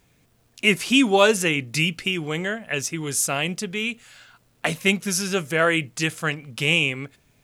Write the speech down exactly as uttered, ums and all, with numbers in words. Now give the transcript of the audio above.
if he was a D P winger, as he was signed to be, I think this is a very different game.